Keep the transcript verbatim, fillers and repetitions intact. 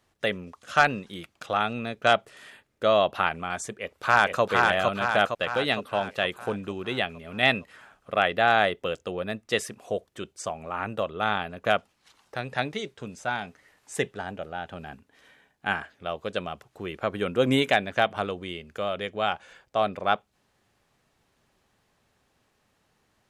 เต็มขั้นอีกครั้งนะครับก็ผ่านมาสิบเอ็ดภาคเข้าไปแล้วนะครับแต่ก็ยังครองใจคนดูได้อย่างเหนียวแน่นรายได้เปิดตัวนั้น เจ็ดสิบหกจุดสอง ล้านดอลลาร์นะครับทั้งทั้งที่ทุนสร้างสิบล้านดอลลาร์เท่านั้นอ่ะเราก็จะมาคุยภาพยนตร์เรื่องนี้กันนะครับฮาโลวีนก็เรียกว่าต้อนรับ